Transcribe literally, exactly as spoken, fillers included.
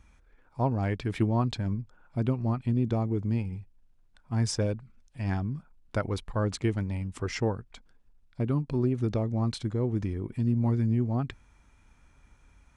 "All right, if you want him. I don't want any dog with me." I said, "Am," that was Pard's given name for short. "I don't believe the dog wants to go with you any more than you want."